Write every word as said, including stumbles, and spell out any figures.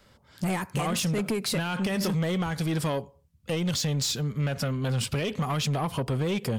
Nou ja, kent, als je hem, denk ik. Zeg, nou, kent of meemaakt of in ieder geval enigszins met hem, met hem spreekt. Maar als je hem de afgelopen weken